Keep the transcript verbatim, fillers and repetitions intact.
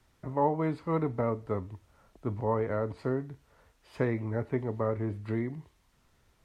"I've always heard about them," the boy answered, saying nothing about his dream.